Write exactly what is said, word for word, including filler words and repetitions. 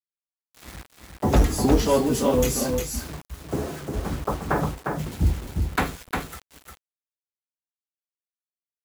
So schaut es aus.